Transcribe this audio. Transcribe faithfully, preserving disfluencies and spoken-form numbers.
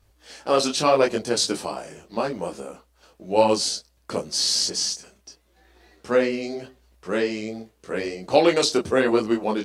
And as a child, I can testify, my mother was consistent. Praying, praying, praying, calling us to prayer whether we wanted